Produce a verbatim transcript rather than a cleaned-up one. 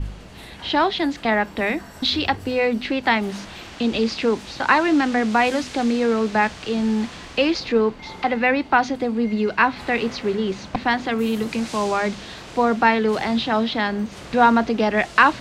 Xiao Shan's character, she appeared three times in Ace Troops. So I remember Bailu's cameo role back in Ace Troops had a very positive review after its release. Fans are really looking forward for Bailu and Xiao Shan's drama together after